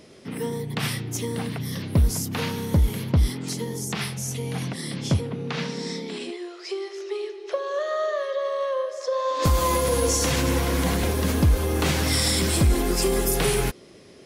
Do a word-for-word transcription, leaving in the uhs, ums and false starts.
Run down my spine, just say you're mine. You give me butterflies. You give me